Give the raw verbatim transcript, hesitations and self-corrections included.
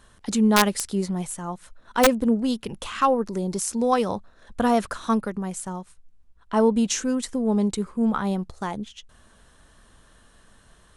I do not excuse myself. I have been weak and cowardly and disloyal, but I have conquered myself. I will be true to the woman to whom I am pledged.